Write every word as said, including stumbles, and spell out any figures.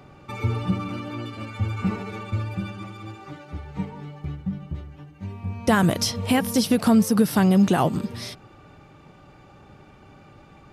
Damit herzlich willkommen zu Gefangen im Glauben.